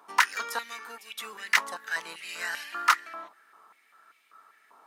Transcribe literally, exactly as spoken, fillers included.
Yotama kukujua nitakalilia.